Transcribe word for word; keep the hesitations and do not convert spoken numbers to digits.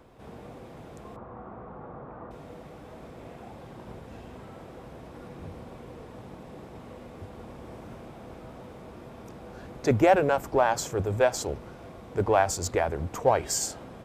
To get enough glass for the vessel, the glass is gathered twice.